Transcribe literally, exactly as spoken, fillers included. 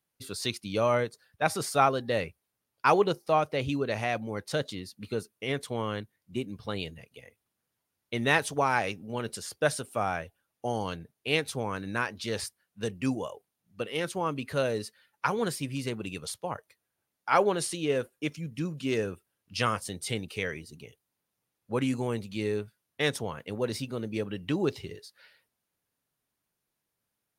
for sixty yards. That's a solid day. I would have thought that he would have had more touches because Antoine didn't play in that game. And that's why I wanted to specify on Antoine and not just the duo, but Antoine, because I want to see if he's able to give a spark. I want to see if, if you do give Johnson ten carries again, what are you going to give Antoine? And what is he going to be able to do with his?